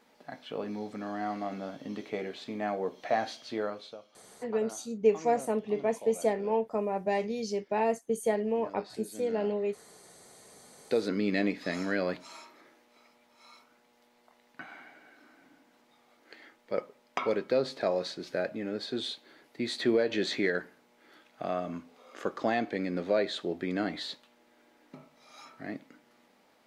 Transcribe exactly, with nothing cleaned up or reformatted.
actually moving around on the indicator. See, now we're past zero, so Même si des fois ça me plaît pas spécialement, comme à Bali, j'ai pas spécialement apprécié la nourriture. Doesn't mean anything really. But what it does tell us is that, you know, this is these two edges here um, for clamping in the vise will be nice, right?